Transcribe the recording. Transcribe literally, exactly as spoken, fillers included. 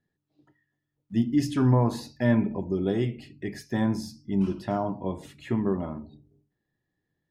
The easternmost end of the lake extends in the town of Cumberland.